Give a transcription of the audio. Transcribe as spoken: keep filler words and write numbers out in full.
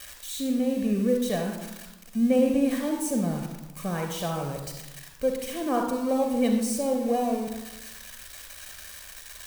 She may be richer, may be handsomer, cried Charlotte, but cannot love him so well.